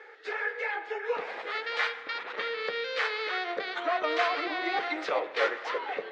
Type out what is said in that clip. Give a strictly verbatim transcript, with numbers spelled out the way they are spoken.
Talk dirty to me.